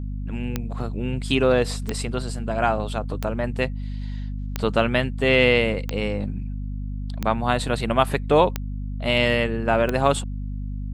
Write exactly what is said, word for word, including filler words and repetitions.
un, un giro de, de ciento sesenta grados, o sea, totalmente, totalmente, eh, vamos a decirlo así, no me afectó el haber dejado